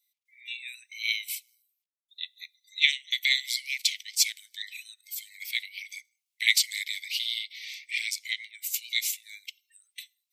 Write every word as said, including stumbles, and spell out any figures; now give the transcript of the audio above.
Or of, you know, a bank, so I've talked about Zuckerberg earlier on the phone with like a lot of the banks on the idea that he has a more fully formed arc